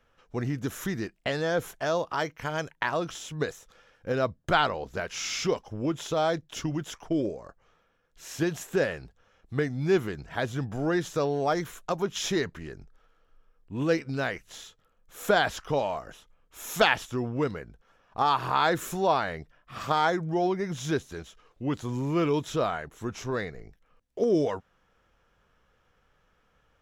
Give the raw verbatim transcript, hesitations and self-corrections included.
when he defeated N F L icon Alex Smith in a battle that shook Woodside to its core. Since then, McNiven has embraced the life of a champion. Late nights, fast cars, faster women, a high-flying, high-rolling existence with little time for training. Or